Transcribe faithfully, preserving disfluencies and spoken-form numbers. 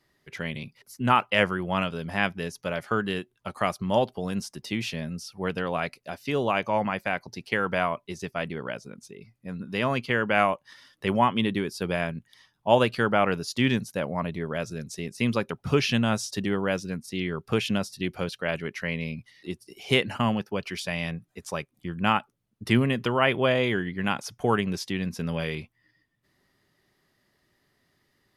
training. It's not every one of them have this, but I've heard it across multiple institutions where they're like, I feel like all my faculty care about is if I do a residency, and they only care about, they want me to do it so bad. All they care about are the students that want to do a residency. It seems like they're pushing us to do a residency or pushing us to do postgraduate training. It's hitting home with what you're saying. It's like you're not doing it the right way, or you're not supporting the students in the way.